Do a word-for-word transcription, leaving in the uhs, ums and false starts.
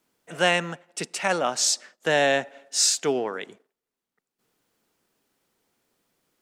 them to tell us their story.